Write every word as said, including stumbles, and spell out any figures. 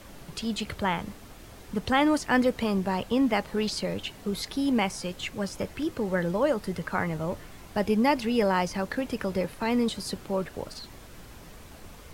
strategic plan. The plan was underpinned by in-depth research whose key message was that people were loyal to the carnival but did not realize how critical their financial support was.